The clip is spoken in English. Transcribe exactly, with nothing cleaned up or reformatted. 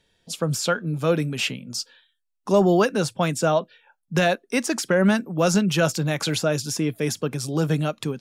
from certain voting machines. Global Witness points out that its experiment wasn't just an exercise to see if Facebook is living up to its